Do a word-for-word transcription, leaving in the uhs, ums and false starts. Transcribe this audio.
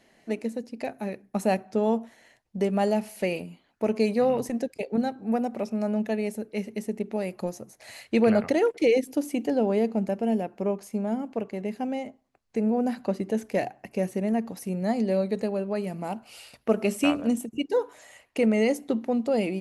de que esa chica, ah, o sea, actuó de mala fe, porque yo Ujú, siento que una buena persona nunca haría ese, ese- ese tipo de cosas. Y bueno, claro. creo que esto sí te lo voy a contar para la próxima, porque déjame, tengo unas cositas que, a- que hacer en la cocina y luego yo te vuelvo a llamar, porque sí Dale. necesito que me des tu punto de vista.